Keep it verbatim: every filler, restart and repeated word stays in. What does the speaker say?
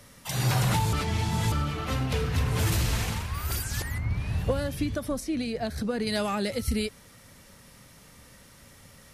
وفي تفاصيل أخبارنا وعلى إثر